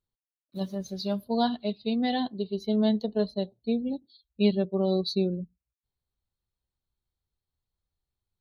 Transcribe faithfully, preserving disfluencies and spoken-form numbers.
La sensación fugaz, efímera, difícilmente perceptible y reproducible.